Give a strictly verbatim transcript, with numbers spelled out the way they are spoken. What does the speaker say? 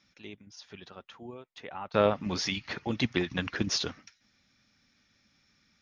Lebens für Literatur, Theater, Musik und die bildenden Künste.